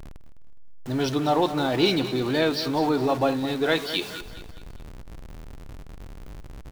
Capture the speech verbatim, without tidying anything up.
На международной арене появляются новые глобальные игроки.